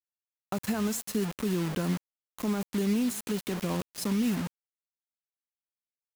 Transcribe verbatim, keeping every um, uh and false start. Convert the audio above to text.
att hennes tid på jorden kommer att bli minst lika bra som min.